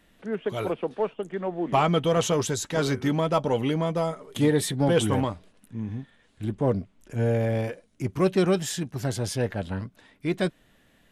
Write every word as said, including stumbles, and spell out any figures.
οποίος εκπροσωπώ στο κοινοβούλιο. Πάμε τώρα σε ουσιαστικά ζητήματα, προβλήματα. Κύριε Σιμόπουλε, mm-hmm. λοιπόν, ε, η πρώτη ερώτηση που θα σας έκανα ήταν